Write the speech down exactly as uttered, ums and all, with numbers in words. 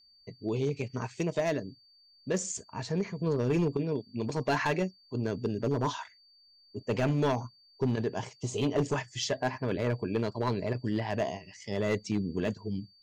وهي كانت معفنه فعلا، بس عشان احنا كنا صغيرين وكنا بننبسط بقى حاجه، كنا بالنسبه لنا بحر والتجمع. كنا بنبقى تسعين ألف واحد في الشقه، احنا والعيله كلنا طبعا، العيله كلها بقى خالاتي وولادهم